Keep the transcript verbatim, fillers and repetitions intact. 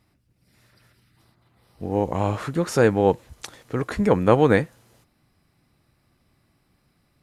뭐, 아, 흑역사에 뭐 별로 큰 게 없나 보네.